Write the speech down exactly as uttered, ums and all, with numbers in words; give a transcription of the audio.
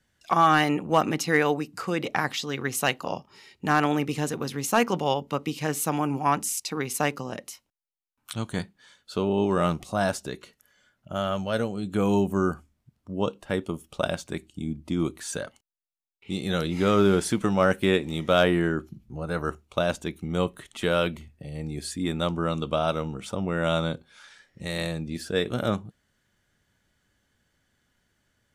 on what material we could actually recycle, not only because it was recyclable, but because someone wants to recycle it. Okay. So we're on plastic. Um, why don't we go over what type of plastic you do accept? You, you know, you go to a supermarket and you buy your whatever plastic milk jug and you see a number on the bottom or somewhere on it and you say, well,